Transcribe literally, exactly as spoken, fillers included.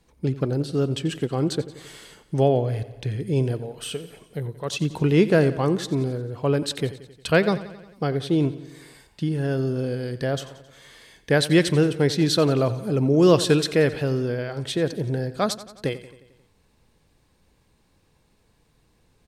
lige på den anden side af den tyske grænse, hvor at øh, en af vores, øh, jeg kan godt sige, kollegaer i branchen, øh, hollandske Trekker-magasin, de havde øh, deres, deres virksomhed, hvis man kan sige sådan, eller, eller moderselskab, havde øh, arrangeret en øh, græsdag.